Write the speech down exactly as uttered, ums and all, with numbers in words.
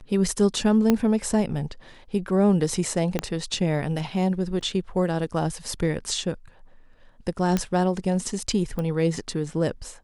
He was still trembling from excitement. He groaned as he sank into his chair, and the hand with which he poured out a glass of spirits shook. The glass rattled against his teeth when he raised it to his lips.